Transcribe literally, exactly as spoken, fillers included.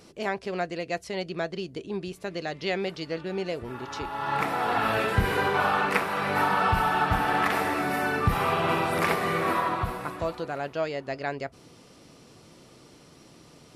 e anche una delegazione di Madrid in vista della G M G del duemilaundici. Accolto dalla gioia e da grandi applausi.